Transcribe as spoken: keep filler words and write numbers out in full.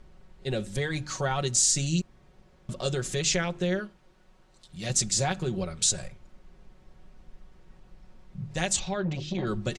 in a very crowded sea of other fish out there? Yeah, that's exactly what I'm saying. That's hard to hear, but